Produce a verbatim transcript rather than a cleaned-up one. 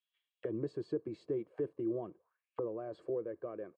and Mississippi State fifty-one for the last four that got in.